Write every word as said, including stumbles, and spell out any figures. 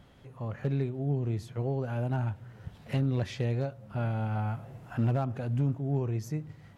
oo xilli ugu horeysay xuquuqda aadanaha in la sheego nidaamka adduunka ugu horeysay